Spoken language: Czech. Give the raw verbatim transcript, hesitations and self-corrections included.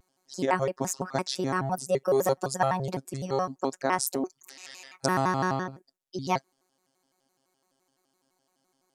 Ahoj posluchači a moc děkuji za pozvání do tvýho podcastu. A jak